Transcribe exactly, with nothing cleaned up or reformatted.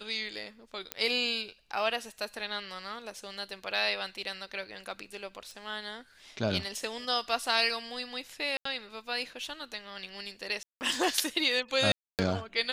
Horrible. Porque él ahora se está estrenando, ¿no? La segunda temporada y van tirando creo que un capítulo por semana. Y en Claro. el segundo pasa algo muy muy feo y mi papá dijo, yo no tengo ningún interés por la serie después de Ahí eso, va. como que no